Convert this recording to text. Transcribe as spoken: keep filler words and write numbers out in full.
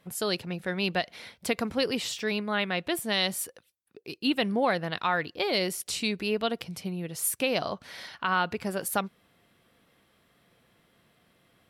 silly coming from me, but to completely streamline my business even more than it already is, to be able to continue to scale. Uh, because at some